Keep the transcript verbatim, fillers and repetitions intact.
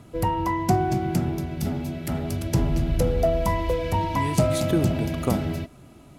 music stool dot com